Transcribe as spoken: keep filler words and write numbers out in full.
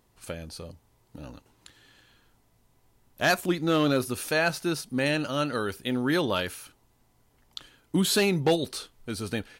fan, so I don't know. Athlete known as the fastest man on earth in real life, Usain Bolt is his name.